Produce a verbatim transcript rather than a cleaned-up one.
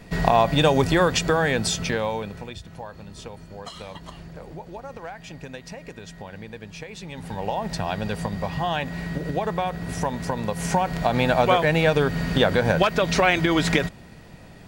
Uh, you know, with your experience, Joe, in the police department and so forth, uh, what, what other action can they take at this point? I mean, they've been chasing him for a long time, and they're from behind. What about from from the front? I mean, are well, there any other? Yeah, go ahead. What they'll try and do is get